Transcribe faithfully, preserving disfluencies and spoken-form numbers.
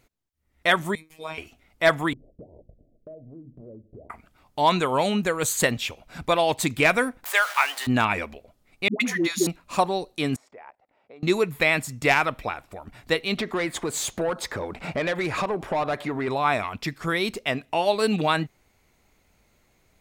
Every play, every, every breakdown. On their own, they're essential, but altogether, they're undeniable. Introducing Hudl Instat, a new advanced data platform that integrates with Sports Code and every Hudl product you rely on to create an all-in-one